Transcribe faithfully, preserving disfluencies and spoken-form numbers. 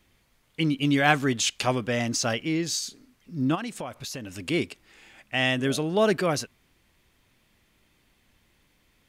in in your average cover band, say, is ninety-five percent of the gig. And there's a lot of guys that